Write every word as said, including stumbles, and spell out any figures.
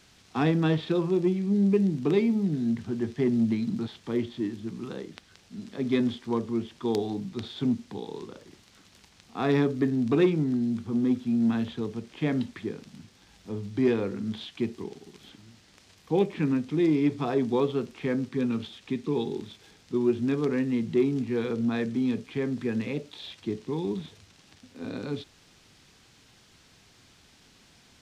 I myself have even been blamed for defending the spices of life against what was called the simple life. I have been blamed for making myself a champion of beer and skittles. Fortunately, if I was a champion of skittles, there was never any danger of my being a champion at skittles. Uh,